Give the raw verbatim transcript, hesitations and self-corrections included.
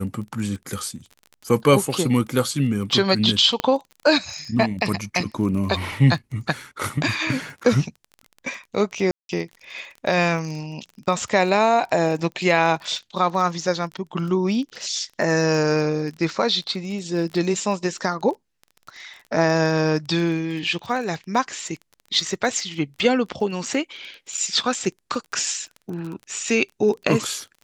un peu plus éclairci. Enfin, pas Ok. forcément éclairci, mais un Tu peu veux plus mettre du net. choco? Non, pas du choco, non. Ok, ok. Euh, dans ce cas-là, euh, donc il y a pour avoir un visage un peu glowy, euh, des fois j'utilise de l'essence d'escargot. euh, de, je crois la marque c'est, je sais pas si je vais bien le prononcer, si, je crois que c'est Cox ou Ox. C O S.